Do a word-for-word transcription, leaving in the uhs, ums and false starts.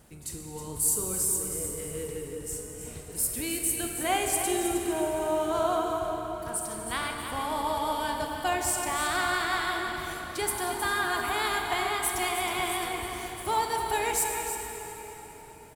To all sources, the streets the place to go, 'cause tonight for the first time, just about half past ten, for the first